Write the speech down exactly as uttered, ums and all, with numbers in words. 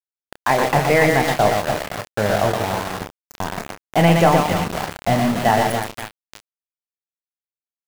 I, I very much felt for, for a long time. And I don't know yet. And that is